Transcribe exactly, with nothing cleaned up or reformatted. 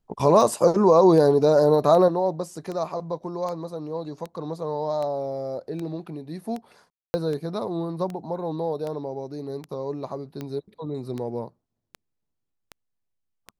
خلاص حلو قوي يعني. ده انا تعالى نقعد بس كده حبة، كل واحد مثلا يقعد يفكر مثلا هو ايه اللي ممكن يضيفه زي كده، ونظبط مرة ونقعد يعني مع بعضينا. انت قول لي حابب تنزل امتى وننزل مع بعض.